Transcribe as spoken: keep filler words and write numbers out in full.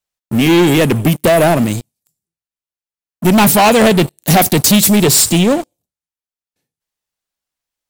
He had to beat that out of me. Did my father had to have to teach me to steal?